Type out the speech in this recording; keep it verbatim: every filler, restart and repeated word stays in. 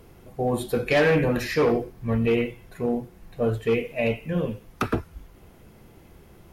hosts the Gary Null Show Monday through Thursday at noon.